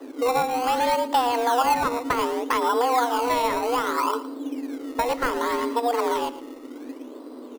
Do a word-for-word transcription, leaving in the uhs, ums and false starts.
มึงไม่เล่นเกมแล้วว่าลองแต่งแต่งแล้วไม่เวิร์กแล้วไงอ่ะไม่อยากตอนที่ผ่านมาให้กูทำไง